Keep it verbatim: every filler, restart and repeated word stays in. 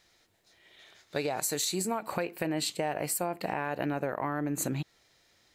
But yeah, so she's not quite finished yet. I still have to add another arm and some hands.